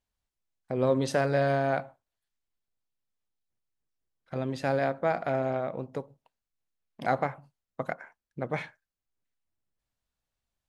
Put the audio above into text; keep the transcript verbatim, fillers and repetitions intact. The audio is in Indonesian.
Kalau misalnya kalau misalnya apa eh, untuk apa? Apa Kak? Kenapa?